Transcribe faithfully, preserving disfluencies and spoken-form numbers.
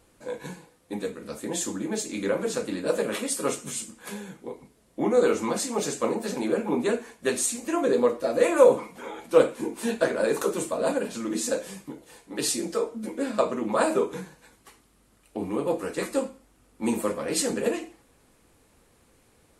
Interpretaciones sublimes y gran versatilidad de registros. Pues, uno de los máximos exponentes a nivel mundial del síndrome de Mortadelo. Agradezco tus palabras, Luisa. Me siento abrumado. ¿Un nuevo proyecto? ¿Me informaréis en breve?